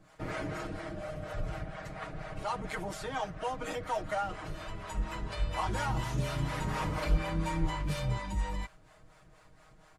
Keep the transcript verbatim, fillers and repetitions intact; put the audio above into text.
Sabe que você é um pobre recalcado. Palhaço!